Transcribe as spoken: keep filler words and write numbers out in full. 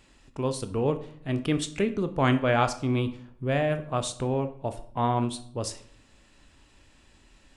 closed the door and came straight to the point by asking me where our store of arms was